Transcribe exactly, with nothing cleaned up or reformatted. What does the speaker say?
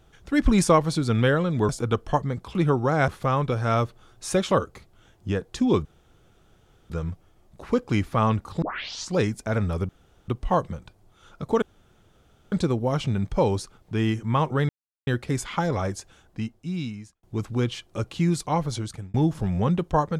Three police officers in Maryland were at Department Clear Harass found to have sexual work, yet two of them quickly found clean slates at another department. According to the Washington Post, the Mount Rainier case highlights the ease with which accused officers can move from one department